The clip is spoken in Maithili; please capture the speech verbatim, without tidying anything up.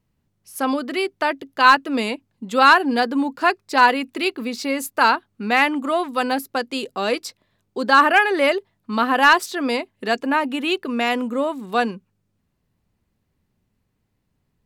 समुद्री तट कातमे ज्वार नदमुखक चारित्रिक विशेषता मैन्ग्रोव वनस्पति अछि, उदाहरण लेल महाराष्ट्रमे रत्नागिरीक मैन्ग्रोव वन।